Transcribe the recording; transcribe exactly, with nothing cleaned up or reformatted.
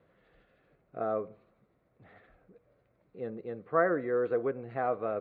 Uh, in in prior years, I wouldn't have uh,